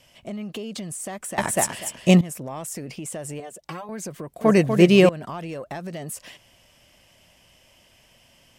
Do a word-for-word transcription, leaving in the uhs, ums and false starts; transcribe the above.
and engage in sex acts. acts. In his lawsuit, he says he has hours of recorded, recorded video and audio evidence